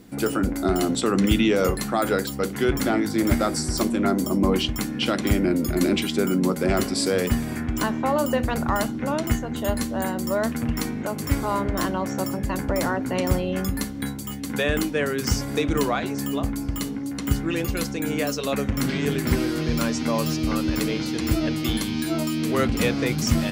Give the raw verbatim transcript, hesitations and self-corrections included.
different um, sort of media projects, but Good Magazine, that's something I'm, I'm always checking and, and interested in what they have to say. I follow different art blogs such as uh, work dot com and also Contemporary Art Daily. Then there is David O'Reilly's blog. It's really interesting. He has a lot of really, really, really nice thoughts on animation and the work ethics.